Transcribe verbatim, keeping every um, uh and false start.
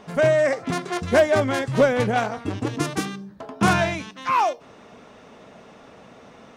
fe que ella me cuela.